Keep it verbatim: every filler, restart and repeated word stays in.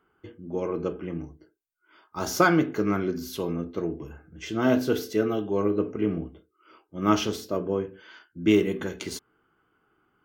города Плимут. А сами канализационные трубы начинаются в стенах города Плимут. У нашего с тобой берега Кис...